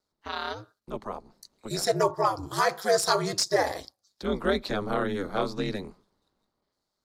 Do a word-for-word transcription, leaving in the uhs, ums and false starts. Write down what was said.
Huh? No problem. We he said it. No problem. Hi, Chris. How are you today? Doing great, Kim. How are you? How's leading?